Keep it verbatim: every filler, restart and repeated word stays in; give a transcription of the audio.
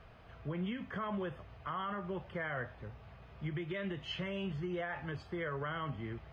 When you come with honorable character, you begin to change the atmosphere around you